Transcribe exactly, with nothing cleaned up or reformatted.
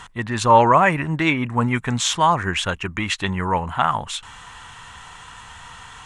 It is all right indeed when you can slaughter such a beast in your own house.